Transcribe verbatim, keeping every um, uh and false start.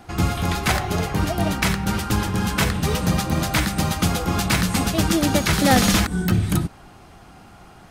Taking the flood.